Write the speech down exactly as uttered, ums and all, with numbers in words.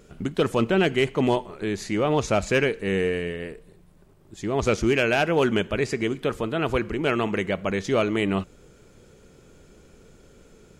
Víctor Fontana, que es como eh, si vamos a hacer, eh, si vamos a subir al árbol, me parece que Víctor Fontana fue el primer nombre que apareció al menos.